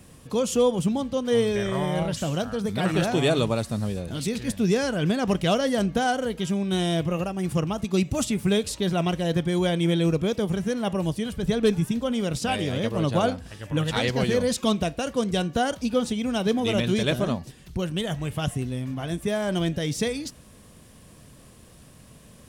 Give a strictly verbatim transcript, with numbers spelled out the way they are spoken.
Coso, pues un montón de, de restaurantes de calidad. Tienes que estudiarlo para estas navidades. No, tienes que estudiar, Almena, porque ahora Yantar, que es un eh, programa informático, y Posiflex, que es la marca de T P V a nivel europeo, te ofrecen la promoción especial veinticinco aniversario, eh, con lo cual lo que tienes que hacer yo. es contactar con Yantar y conseguir una demo Dime gratuita. ¿El teléfono? ¿eh? Pues mira, es muy fácil. En Valencia noventa y seis